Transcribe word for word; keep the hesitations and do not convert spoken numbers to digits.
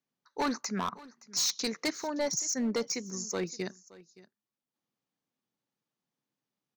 Uletma teckel tafunast send ad tt-id-teẓẓeg.